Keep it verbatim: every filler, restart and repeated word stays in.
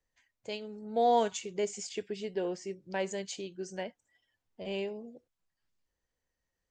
Tem um monte desses tipos de doce mais antigos, né? Eu